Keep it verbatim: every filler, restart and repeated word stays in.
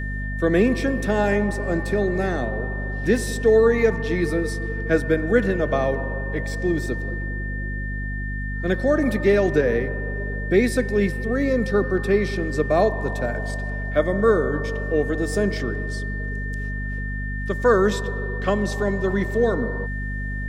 From ancient times until now, this story of Jesus has been written about exclusively. And according to Gail Day, basically three interpretations about the text have emerged over the centuries. The first comes from the Reformer,